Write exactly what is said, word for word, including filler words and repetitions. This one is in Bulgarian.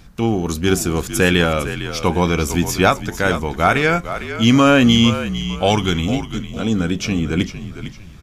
То, разбира се, в целия що годе развит свят, така и в България, има едни органи, нали, наричани дали